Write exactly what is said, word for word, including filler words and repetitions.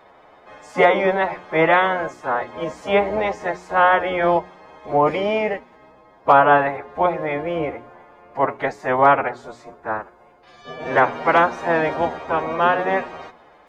si hay una esperanza y si es necesario morir para después vivir, porque se va a resucitar. La frase de Gustav Mahler